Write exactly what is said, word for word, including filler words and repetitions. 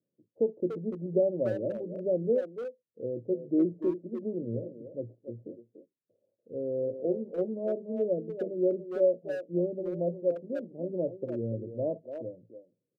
çok kötü bir düzen var yani. Bu düzen de e, pek değişecek gibi durmuyor açıkçası. E, onun, onun haricinde yani bir sene yarışta iyi oynadığımız maçlar hatırlıyor musun? Hangi maçları iyi oynadık? Ne yaptık yani?